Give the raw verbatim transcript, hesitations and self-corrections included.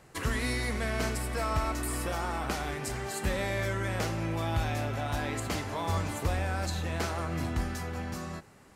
Screaming stop signs, staring wild eyes keep on flashing.